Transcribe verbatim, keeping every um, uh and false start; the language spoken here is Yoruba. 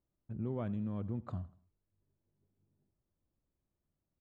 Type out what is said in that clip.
ló wà nínú ọdún kan.